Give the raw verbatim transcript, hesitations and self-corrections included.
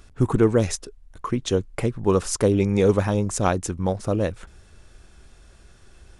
Who could arrest a creature capable of scaling the overhanging sides of Mont Salève?